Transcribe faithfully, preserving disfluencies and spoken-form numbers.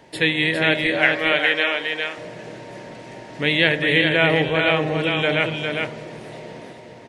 سيئات أعمالنا من يهده الله فلا مضل له